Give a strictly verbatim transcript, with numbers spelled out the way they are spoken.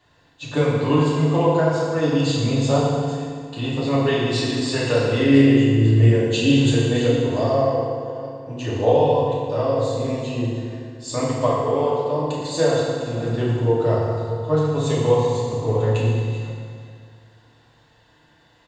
de cantores pra me colocar nessa playlist minha, sabe? Queria fazer uma playlist ali de sertanejo, de meio antigo, sertanejo atual, um de rock e tal, assim, um de samba e pagode e tal. O que que você acha que eu devo colocar? Quais que você gosta assim pra colocar aqui?